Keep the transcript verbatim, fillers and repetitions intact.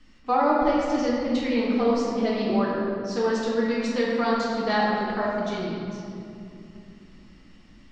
Varro placed his infantry in close and heavy order, so as to reduce their front to that of the Carthaginians.